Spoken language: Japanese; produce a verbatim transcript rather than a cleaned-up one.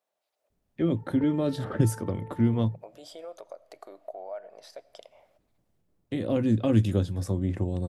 でも車じゃないですか、多分車。帯広とかって空港あるんでしたっけ？え、ある、ある気がします、帯広は